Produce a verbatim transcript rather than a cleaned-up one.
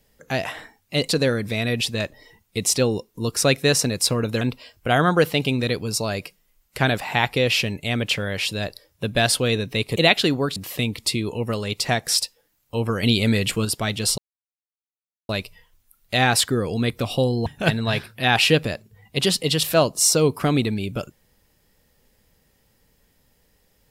I, it's to their advantage that it still looks like this and it's sort of their end. But I remember thinking that it was like kind of hackish and amateurish, that the best way that they could, it actually works to think to overlay text over any image was by just like, ah, screw it, we'll make the whole, and like, ah, ship it. It just, it just felt so crummy to me, but